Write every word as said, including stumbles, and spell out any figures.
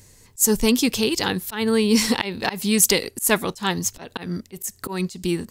So thank you, Kate. I'm finally, I've, I've used it several times, but I'm, it's going to be